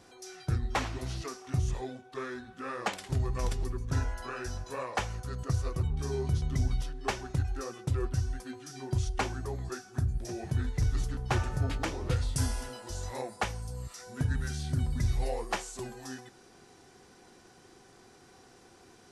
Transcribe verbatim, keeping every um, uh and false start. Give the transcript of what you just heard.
And we gon' shut this whole thing down. Going out with a big bang pow. Cause that's how the thugs do it. You know we get down to dirty, nigga. You know the story, don't make me bore me. Let's get ready for war. Last year we was humble. Nigga, this year we heartless. So when